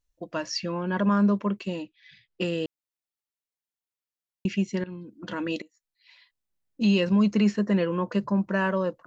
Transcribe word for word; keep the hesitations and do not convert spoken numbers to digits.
preocupación, Armando, porque eh, es difícil, Ramírez. Y es muy triste tener uno que comprar o de